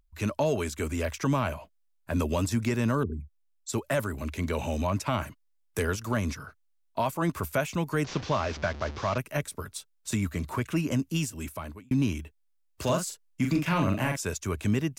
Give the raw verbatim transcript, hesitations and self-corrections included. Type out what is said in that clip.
can always go the extra mile, and the ones who get in early so everyone can go home on time. There's Grainger, offering professional-grade supplies backed by product experts so you can quickly and easily find what you need. Plus, you can count on access to a committed